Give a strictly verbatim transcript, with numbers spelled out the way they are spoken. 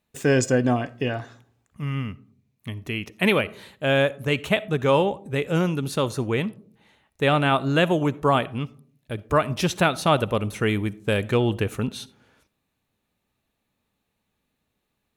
Thursday night, yeah. Mm, indeed. Anyway, uh, they kept the goal. They earned themselves a win. They are now level with Brighton. Uh, Brighton just outside the bottom three with their goal difference.